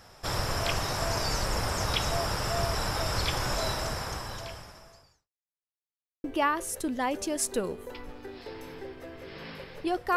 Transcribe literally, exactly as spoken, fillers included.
Gas to light your stove. Your